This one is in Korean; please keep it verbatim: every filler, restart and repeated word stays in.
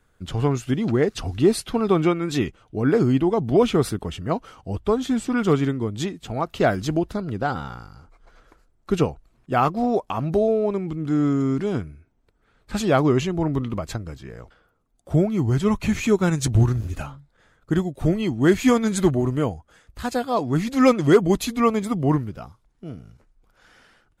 저 선수들이 왜 저기에 스톤을 던졌는지, 원래 의도가 무엇이었을 것이며 어떤 실수를 저지른 건지 정확히 알지 못합니다. 그죠? 야구 안 보는 분들은, 사실 야구 열심히 보는 분들도 마찬가지예요. 공이 왜 저렇게 휘어가는지 모릅니다. 그리고 공이 왜 휘었는지도 모르며 타자가 왜 휘둘렀, 왜 못 휘둘렀는지도 모릅니다. 음.